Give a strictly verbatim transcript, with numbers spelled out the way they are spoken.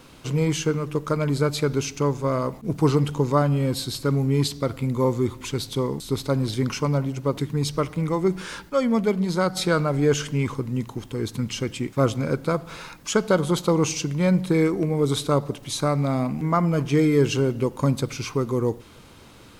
Ważniejsze no to kanalizacja deszczowa, uporządkowanie systemu miejsc parkingowych, przez co zostanie zwiększona liczba tych miejsc parkingowych, no i modernizacja nawierzchni chodników, to jest ten trzeci ważny etap. Przetarg został rozstrzygnięty, umowa została podpisana. Mam nadzieję, że do końca przyszłego roku